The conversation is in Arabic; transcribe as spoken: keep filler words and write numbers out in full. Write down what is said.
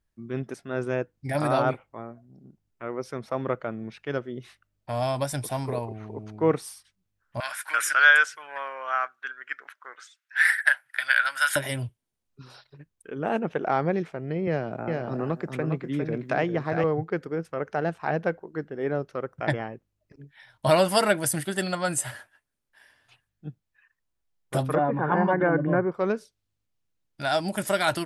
بنت اسمها ذات. جامد اه قوي. عارف عارف. باسم سمرة كان مشكلة فيه. اه باسم اوف سمرة و اوف كورس. اه اوف كان كورس. طالع اسمه عبد المجيد اوف كورس. كان ده مسلسل حلو. لا انا في الاعمال الفنيه انا ناقد انا فني ناقد كبير. فني انت كبير. اي انت حاجه ممكن تكون اتفرجت عليها في حياتك ممكن تلاقيني أنا اتفرجت عليها عادي. وانا بتفرج، بس مشكلتي ان انا بنسى. ما طب اتفرجتش على اي محمد حاجه رمضان. اجنبي خالص. لا ممكن اتفرج على